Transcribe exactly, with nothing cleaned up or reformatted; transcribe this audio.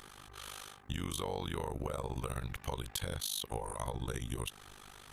Use all your well-learned politesse, or I'll lay your